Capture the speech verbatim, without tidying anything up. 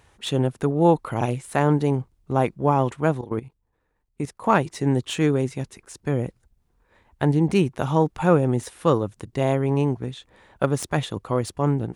of the war cry sounding like wild revelry is quite in the true Asiatic spirit, and indeed the whole poem is full of the daring English of a special correspondent.